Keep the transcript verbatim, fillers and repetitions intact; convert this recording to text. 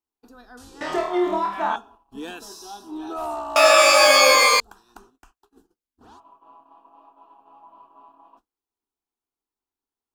Do I, are we in? Don't we lock that? Yes. Done, yes. No!